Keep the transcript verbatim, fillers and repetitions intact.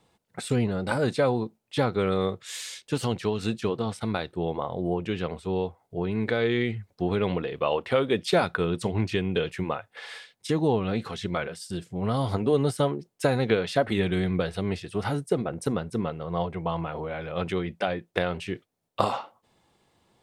所以呢，它的价价格呢，就从九十九到三百多嘛，我就想说，我应该不会那么雷吧，我挑一个价格中间的去买。结果呢，一口气买了四副，然后很多人都上在那个虾皮的留言板上面写说它是正版正版正版的，然后我就把它买回来了，然后就一带带上去啊。